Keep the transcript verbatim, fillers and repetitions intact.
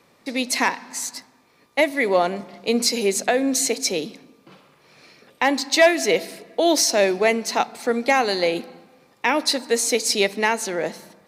to be taxed, everyone into his own city. And Joseph also went up from Galilee, out of the city of Nazareth,